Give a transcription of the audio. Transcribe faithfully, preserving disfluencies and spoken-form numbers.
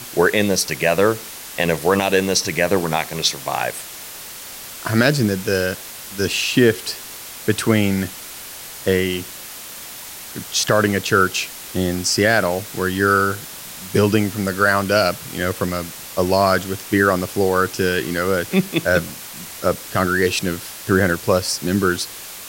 we're in this together. And if we're not in this together, we're not going to survive. I imagine that the the shift between a starting a church in Seattle, where you're building from the ground up, you know, from a, a lodge with beer on the floor to, you know, a, a, a congregation of three hundred plus members,